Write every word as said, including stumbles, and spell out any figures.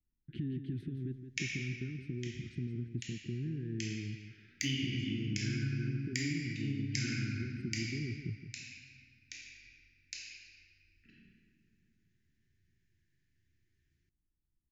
Qu'ils qu'ils soient invités sur l'Inter, ça va forcément dire qu'ils sont connus et euh, je vais voir cette vidéo aussi.